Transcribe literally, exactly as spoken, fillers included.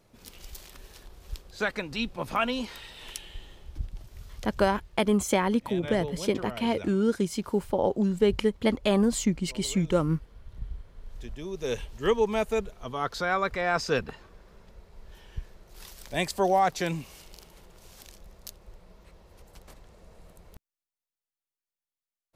Second deep of honey. Der gør, at en særlig gruppe af patienter kan have øget risiko for at udvikle blandt andet psykiske sygdomme. To do the dribble method of oxalic acid. Thanks for watching.